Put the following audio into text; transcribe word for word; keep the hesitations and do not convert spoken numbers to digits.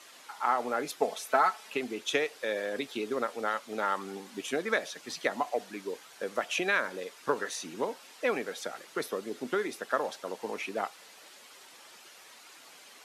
ha una risposta che invece eh, richiede una, una, una decisione diversa, che si chiama obbligo eh, vaccinale progressivo e universale. Questo dal mio punto di vista, caro Oscar, lo conosci da